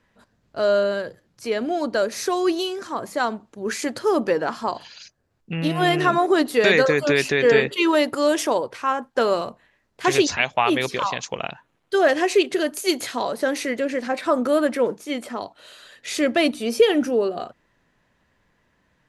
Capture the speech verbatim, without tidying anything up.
呃，节目的收音好像不是特别的好，因为他嗯，们会觉得就对对对对对，是这位歌手他的他就是是以才华没有表现技巧。出来。对，他是以这个技巧，像是就是他唱歌的这种技巧，是被局限住了。